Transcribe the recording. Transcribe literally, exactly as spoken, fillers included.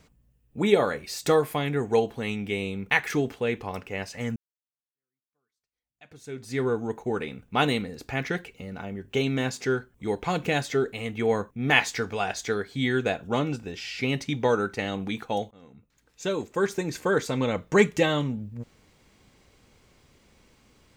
We are a Starfinder role-playing game, actual play podcast, and episode zero recording. My name is Patrick, and I'm your game master, your podcaster, and your master blaster here that runs this shanty barter town we call home. So, first things first, I'm going to break down